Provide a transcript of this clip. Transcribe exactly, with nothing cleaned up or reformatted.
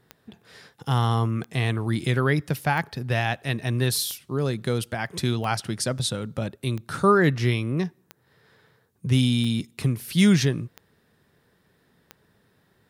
Um, and reiterate the fact that, and, and this really goes back to last week's episode, but encouraging the confusion